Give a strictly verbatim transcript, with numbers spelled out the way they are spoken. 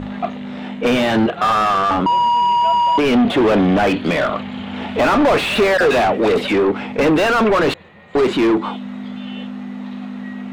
and um, into a nightmare. And I'm going to share that with you, and then I'm going to share with you